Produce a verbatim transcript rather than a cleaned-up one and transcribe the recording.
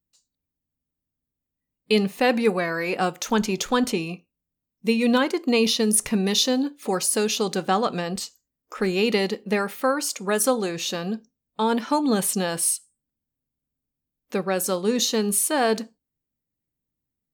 In February of twenty twenty, the United Nations Commission for Social Development created their first resolution on homelessness. The resolution said,